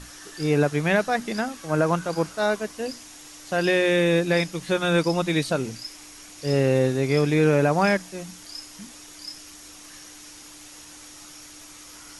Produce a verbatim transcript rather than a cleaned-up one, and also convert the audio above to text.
Y en la primera página, como en la contraportada, ¿cachai? Sale las instrucciones de cómo utilizarlo. Eh, de que es un libro de la muerte.